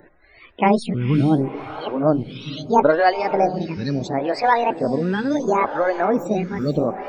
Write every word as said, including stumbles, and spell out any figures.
Carísimo. Muy bon, muy bon. Y a Rosa la línea telefónica tenemos a Joseba Directo por un lado y a Floreno Oice por el otro.